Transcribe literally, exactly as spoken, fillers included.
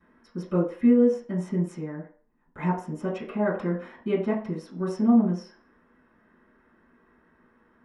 This was both fearless and sincere. Perhaps in such a character the adjectives were synonymous.